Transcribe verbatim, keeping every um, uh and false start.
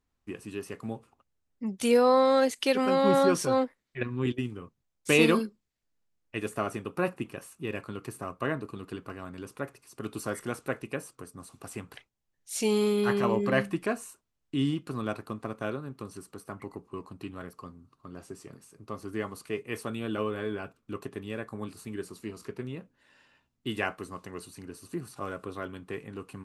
Y así yo decía como, Dios, qué ¿qué tan juiciosa? hermoso. Era muy lindo. Pero Sí. ella estaba haciendo prácticas y era con lo que estaba pagando, con lo que le pagaban en las prácticas. Pero tú sabes que las prácticas, pues no son para siempre. Acabó Sí. prácticas y pues no la recontrataron, entonces pues tampoco pudo continuar con, con las sesiones. Entonces digamos que eso a nivel laboral lo que tenía era como los ingresos fijos que tenía y ya pues no tengo esos ingresos fijos. Ahora pues realmente en lo que